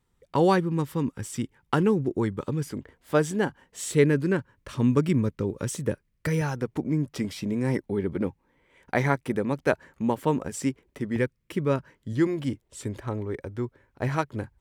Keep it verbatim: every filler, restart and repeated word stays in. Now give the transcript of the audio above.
ꯑꯋꯥꯏꯕ ꯃꯐꯝ ꯑꯁꯤ ꯑꯅꯧꯕ ꯑꯣꯏꯕ ꯑꯃꯁꯨꯡ ꯐꯖꯅ ꯁꯦꯟꯅꯗꯨꯅ ꯊꯝꯕꯒꯤ ꯃꯇꯧ ꯑꯁꯤꯗ ꯀꯌꯥꯗ ꯄꯨꯛꯅꯤꯡ ꯆꯤꯡꯁꯤꯟꯅꯤꯡꯉꯥꯏ ꯑꯣꯏꯔꯕꯅꯣ! ꯑꯩꯍꯥꯛꯀꯤꯗꯃꯛꯇ ꯃꯐꯝ ꯑꯁꯤ ꯊꯤꯕꯤꯔꯛꯈꯤꯕ ꯌꯨꯝꯒꯤ ꯁꯤꯟꯊꯥꯡꯂꯣꯏ ꯑꯗꯨ ꯑꯩꯍꯥꯛꯅ